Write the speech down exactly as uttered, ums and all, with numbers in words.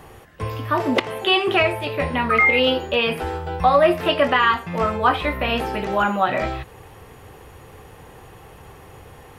Skincare secret number three is always take a bath or wash your face with warm water.